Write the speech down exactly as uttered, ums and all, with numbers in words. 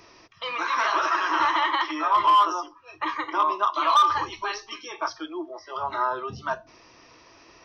qui est non, non, mais non, alors, il faut, il faut expliquer, parce que nous, bon, c'est vrai, on a l'audimat